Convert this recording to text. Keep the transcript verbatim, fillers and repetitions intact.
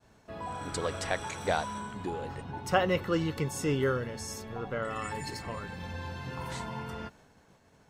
Until, like, tech got good. Technically, you can see Uranus with a bare eye, it's just hard.